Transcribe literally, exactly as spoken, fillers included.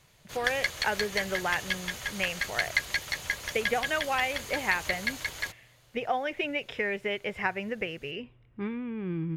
for it other than the Latin name for it. They don't know why it happens. The only thing that cures it is having the baby. Mm.